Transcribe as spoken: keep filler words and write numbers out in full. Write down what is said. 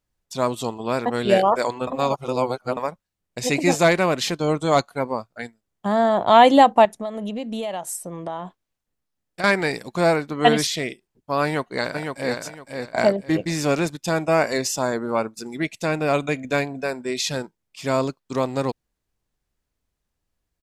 Trabzonlular Hadi böyle ya. de onların da akrabaları var. Ya Ne kadar? sekiz daire var işte dördü akraba. Aynen. Ha, aile apartmanı gibi bir yer aslında. Yani o kadar da böyle Karışık. şey falan yok. Yani evet, evet. Yani bir Karışık. biz varız, bir tane daha ev sahibi var bizim gibi. İki tane de arada giden giden değişen kiralık duranlar